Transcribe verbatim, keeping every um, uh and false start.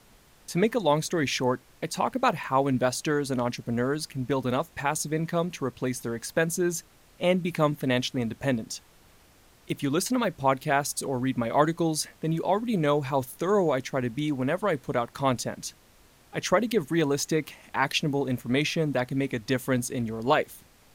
To make a long story short, I talk about how investors and entrepreneurs can build enough passive income to replace their expenses and become financially independent. If you listen to my podcasts or read my articles, then you already know how thorough I try to be whenever I put out content. I try to give realistic, actionable information that can make a difference in your life.